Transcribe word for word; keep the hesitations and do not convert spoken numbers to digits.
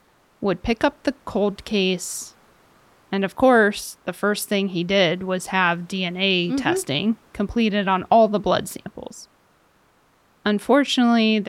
would pick up the cold case. And of course, the first thing he did was have D N A mm-hmm. testing completed on all the blood samples. Unfortunately,